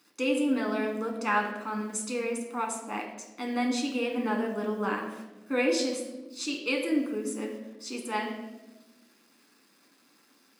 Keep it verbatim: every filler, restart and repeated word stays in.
Daisy Miller looked out upon the mysterious prospect, and then she gave another little laugh. Gracious, she is inclusive, she said.